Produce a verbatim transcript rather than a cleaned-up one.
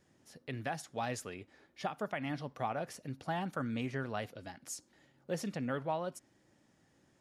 Invest wisely, shop for financial products, and plan for major life events. Listen to NerdWallet's